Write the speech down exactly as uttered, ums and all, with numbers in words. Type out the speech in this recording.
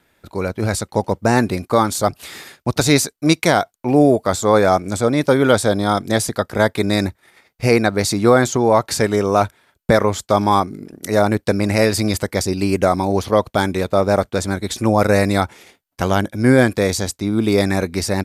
kuulijat yhdessä koko bändin kanssa. Mutta siis mikä Luukas Oja? No se on Iito Ylösen ja Jessica Kräkinin Heinävesi-Joensuu-akselilla perustama ja nyttemmin Helsingistä käsin liidaama uusi rockbändi, jota on verrattu esimerkiksi nuoreen ja tällainen myönteisesti ylienergiseen